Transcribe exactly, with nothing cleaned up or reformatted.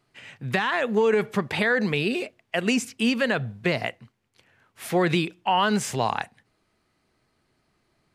That would have prepared me, at least even a bit, for the onslaught